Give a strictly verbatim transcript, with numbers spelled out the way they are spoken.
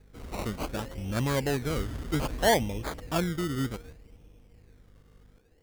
That memorable ghost is almost unbelievable.